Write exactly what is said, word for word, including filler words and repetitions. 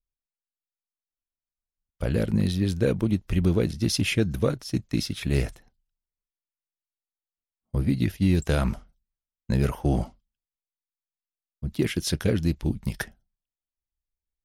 Полярная звезда будет пребывать здесь еще двадцать тысяч лет. Увидев ее там, наверху, утешится каждый путник.